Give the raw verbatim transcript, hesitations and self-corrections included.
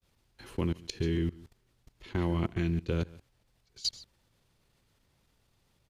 F one, F two, power, and uh,